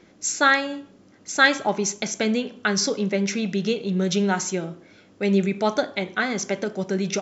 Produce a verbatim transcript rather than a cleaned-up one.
Sign, signs of its expanding unsold inventory began emerging last year when it reported an unexpected quarterly drop